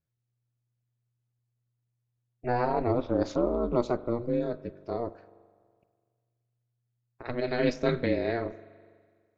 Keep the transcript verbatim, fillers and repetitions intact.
Nada, no, eso eso lo sacó un video de TikTok. También he visto el video.